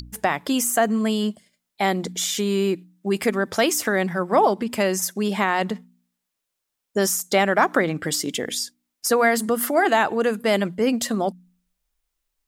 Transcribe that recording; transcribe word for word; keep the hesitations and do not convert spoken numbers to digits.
back east suddenly, and she we could replace her in her role because we had the standard operating procedures. So whereas before that would have been a big tumult,